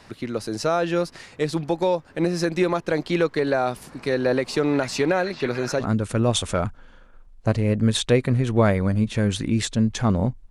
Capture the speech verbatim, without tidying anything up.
los ensayos. Es un poco, en ese sentido, más tranquilo que la, que la elección nacional, que los ensayos. And a philosopher, that he had mistaken his way when he chose the Eastern Tunnel